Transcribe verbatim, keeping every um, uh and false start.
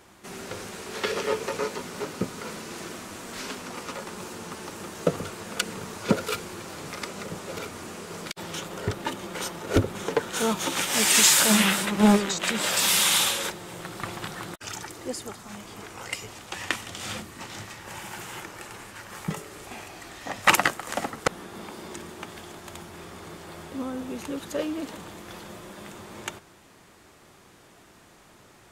Dit wordt gewoon een beetje. Mooi, wie is lucht tegen?